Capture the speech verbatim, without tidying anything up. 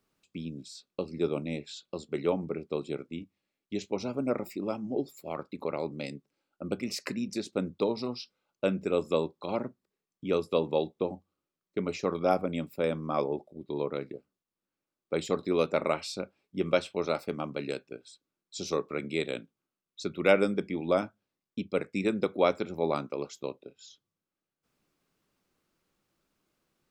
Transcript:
pins, els lledoners, els bellombres del jardí i es posaven a refilar molt fort i coralment, amb aquells crits espantosos entre els del corb i els del voltor, que m'aixordaven i em feien mal al cuc de l'orella. Vaig sortir a la terrassa i em vaig posar a fer mamballetes. Se sorprengueren, s'aturaren de piular i partiren de quatre volant a les totes.